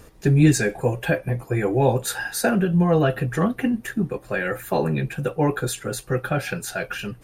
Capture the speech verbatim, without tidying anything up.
The music, while technically a waltz, sounded more like a drunken tuba player falling into the orchestra's percussion section.